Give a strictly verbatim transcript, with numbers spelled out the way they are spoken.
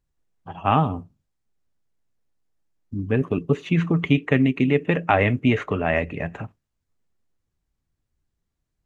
हाँ, बिल्कुल उस चीज को ठीक करने के लिए फिर आई एम पी एस को लाया गया था।